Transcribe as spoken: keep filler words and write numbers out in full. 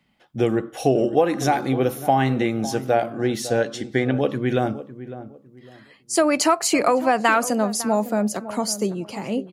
the report. What exactly were the findings of that research, Ipin, and what did we learn? So we talked to over a thousand of small firms across the U K,